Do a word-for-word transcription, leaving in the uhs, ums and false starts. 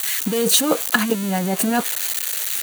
De hecho, ay, mira, ya que me,